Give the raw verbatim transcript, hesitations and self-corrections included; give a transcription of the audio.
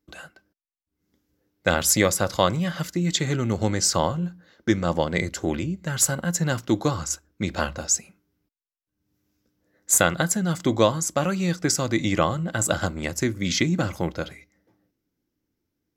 بودند. در سیاستخوانی هفته چهل و نهم سال به موانع تولید در صنعت نفت و گاز می‌پردازیم. صنعت نفت و گاز برای اقتصاد ایران از اهمیت ویژه‌ای برخورداره.